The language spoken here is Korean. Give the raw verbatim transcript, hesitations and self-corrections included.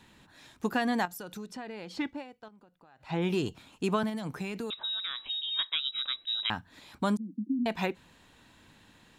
북한은 앞서 두 차례 실패했던 것과 달리 이번에는 궤도 먼저 발